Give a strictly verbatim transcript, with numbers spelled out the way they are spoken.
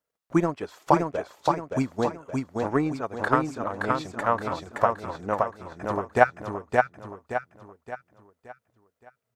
We don't just fight, we don't just fight, fight we win, we win. Marines are the constant our nation counts on, and to adapt, to adapt, to adapt, to adapt, to adapt, to adapt, to adapt.